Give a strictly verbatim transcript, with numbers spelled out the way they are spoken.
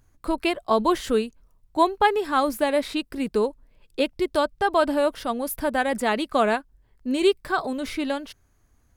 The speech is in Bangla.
লেখকের অবশ্যই কোম্পানি হাউস দ্বারা স্বীকৃত একটি তত্ত্বাবধায়ক সংস্থা দ্বারা জারি করা নিরীক্ষা অনুশীলন।